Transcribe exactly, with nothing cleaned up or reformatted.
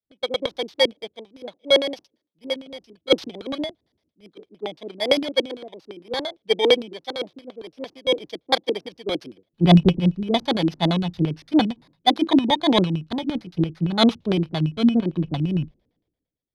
Situaciones vienen situaciones y co y conforme ello tenemos la posibilidad de poder ingresar a los filas del ejército y ser parte del ejército de Chile. Durante tres días se realizará una selección, la que convoca voluntarios y seleccionados por el Cantón y Reclutamiento.